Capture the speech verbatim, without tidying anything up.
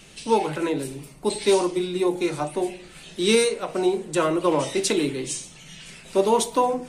वो घटने लगी। कुत्ते और बिल्लियों के हाथों ये अपनी जान गंवाते चले गए। तो दोस्तों